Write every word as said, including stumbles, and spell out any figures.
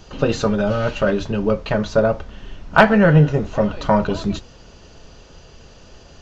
play some of that. I'm gonna try this new webcam setup. I haven't heard anything from Tonka since